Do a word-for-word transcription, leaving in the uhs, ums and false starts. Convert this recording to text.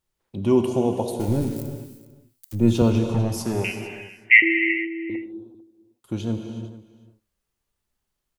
Deux ou trois fois par semaine. Déjà, j'ai commencé. Ce que j'aime.